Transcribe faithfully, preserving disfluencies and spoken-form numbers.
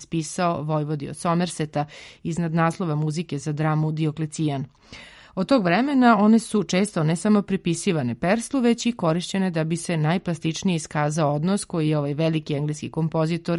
pisao vojvodi od Somerseta iznad naslova muzike za dramu Dioklecijan. Od tog vremena one su često ne samo pripisivane Perslu, već i korišćene da bi se najplastičnije iskazao odnos koji je ovaj veliki engleski kompozitor